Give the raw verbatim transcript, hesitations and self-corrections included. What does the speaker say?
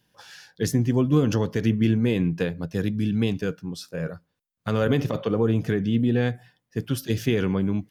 Resident Evil due è un gioco terribilmente, ma terribilmente d'atmosfera. Hanno veramente fatto un lavoro incredibile. Se tu stai fermo in un